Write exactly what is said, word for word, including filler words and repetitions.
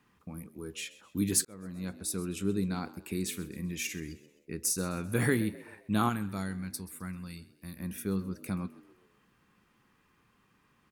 point, which we discover in the episode is really not the case for the industry. It's uh, very non-environmental friendly and, and filled with chemical